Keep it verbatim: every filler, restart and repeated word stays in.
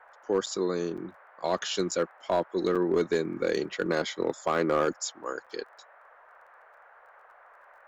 porcelain auctions are popular within the international fine arts market.